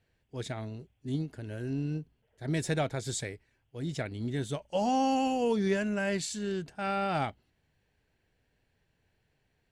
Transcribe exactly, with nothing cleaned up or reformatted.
我想您可能还没猜到他是谁，我一讲您一定说哦，原来是他。